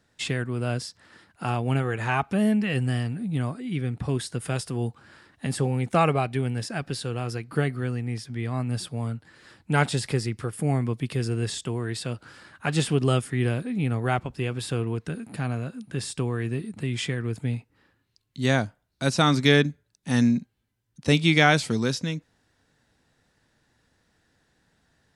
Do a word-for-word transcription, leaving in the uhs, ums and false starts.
shared with us uh, whenever it happened, and then, you know, even post the festival. And so when we thought about doing this episode, I was like, Greg really needs to be on this one, not just because he performed, but because of this story. So I just would love for you to, you know, wrap up the episode with the kind of the, this story that, that you shared with me. Yeah, that sounds good. And thank you guys for listening.